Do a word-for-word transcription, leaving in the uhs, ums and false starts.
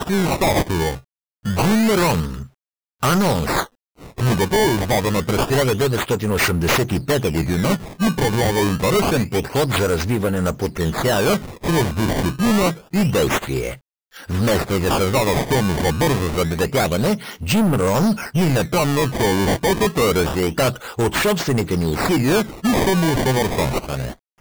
Constato. Гумрон. Анонс. Книгата, издадена през хиляда деветстотин осемдесет и пета година, и предлага интересен подход за развиване на потенциала чрез дисциплина и действие. Вместо да създадат теми за бързо забогатяване, Джим Рон ни напомня, че успехът е резултат от собствените ни усилия и самоусъвършенстване.